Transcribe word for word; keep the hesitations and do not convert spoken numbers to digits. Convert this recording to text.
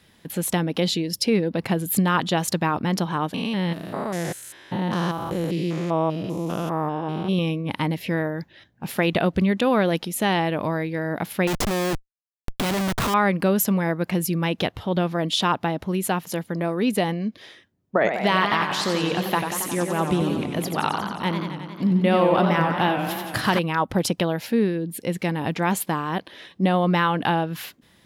systemic issues too, because it's not just about mental health. And if you're afraid to open your door, like you said, or you're afraid to get in the car and go somewhere because you might get pulled over and shot by a police officer for no reason, right? That actually affects your well-being as well. And no amount of cutting out particular foods is going to address that. No amount of